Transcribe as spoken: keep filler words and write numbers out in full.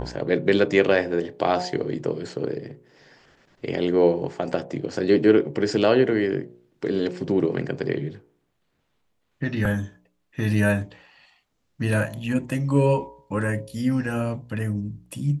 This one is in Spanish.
O sea, ver, ver la Tierra desde el espacio y todo eso es, es algo fantástico. O sea, yo, yo por ese lado yo creo que en el futuro me encantaría vivir. Genial, genial. Mira, yo tengo por aquí una preguntita.